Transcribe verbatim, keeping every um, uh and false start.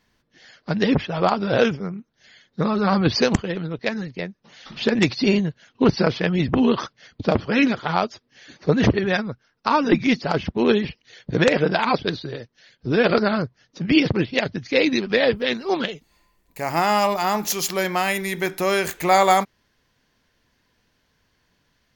an der Schlawade helfen, no da haben wir Simche, wenn wir kennen kennt, ständig ziehen, gut das Chemis Buch, das freilich hat, so nicht wir werden alle Gitter spurig, wir wären der Aswisse, wir wären dann, wie es mich jetzt geht, wir werden um ihn. Kahal Amtsus Leimaini betoich Klalam